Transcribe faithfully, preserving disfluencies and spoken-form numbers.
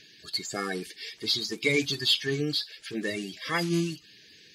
forty-five. This is the gauge of the strings from the high E